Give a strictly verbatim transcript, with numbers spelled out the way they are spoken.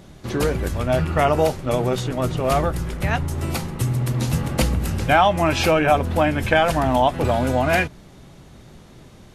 Terrific. Wasn't that incredible? No listing whatsoever. Yep. Now I'm going to show you how to plane the catamaran off with only one engine.